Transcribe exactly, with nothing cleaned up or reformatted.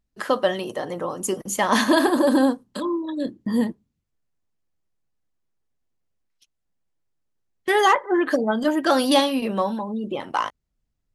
课本里的那种景象。其实它就是可能就是更烟雨蒙蒙一点吧。